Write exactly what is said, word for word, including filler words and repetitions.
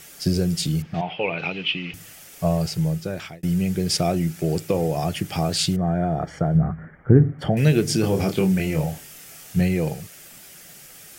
直升机，然后后来他就去呃什么在海里面跟鲨鱼搏斗啊，去爬喜马拉雅山啊。可是从那个之后，他就没有没有